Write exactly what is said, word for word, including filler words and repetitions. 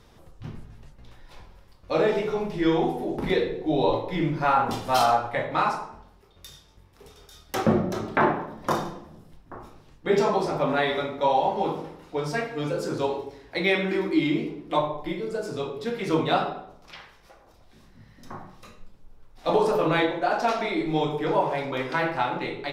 Ở đây thì không thiếu phụ kiện của kìm hàn và kẹp mát. Bên trong bộ sản phẩm này còn có một cuốn sách hướng dẫn sử dụng. Anh em lưu ý đọc kỹ hướng dẫn sử dụng trước khi dùng nhé. Ở bộ sản phẩm này cũng đã trang bị một phiếu bảo hành mười hai tháng để anh